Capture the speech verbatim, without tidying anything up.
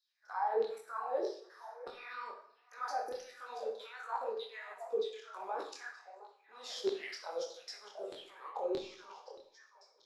Nein, das kann nicht. Aber tatsächlich finde ich mit den Sachen, die wir jetzt politisch machen, nicht schlecht. Also spezifisch nicht.